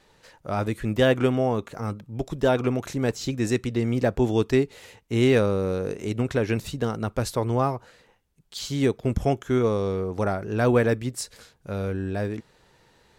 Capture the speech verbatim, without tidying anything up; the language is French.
avec une dérèglement, un, beaucoup de dérèglements climatiques, des épidémies, la pauvreté, et, euh, et donc la jeune fille d'un, d'un pasteur noir qui comprend que euh, voilà, là où elle habite, euh, la,